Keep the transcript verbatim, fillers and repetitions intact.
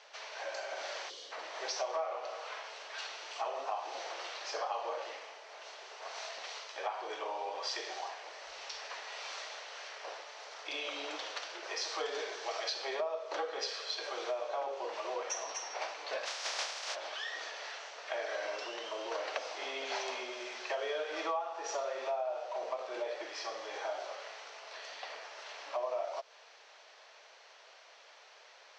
eh, restauraron a un ajo que se llama ajo aquí, el ajo de los siete mujeres. Y eso fue, bueno, eso fue llevado, creo que se fue llevado a cabo por Malloy, ¿no? Sí. Eh, William Malloy, y que había ido antes a la isla como parte de la expedición de Halley. Ahora,